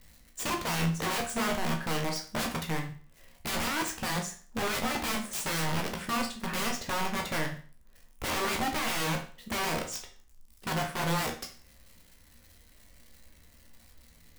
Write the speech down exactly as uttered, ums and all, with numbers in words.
Sometimes Alexa occurs with the turn. In the last case, we will repeat the sound at the first of the highest tone of the turn, but we will repeat it out to the lowest. Number forty-eight.